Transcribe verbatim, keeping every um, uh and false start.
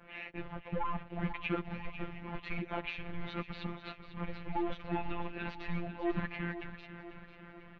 Picture T Action News episodes, most well known as Two Other Characters.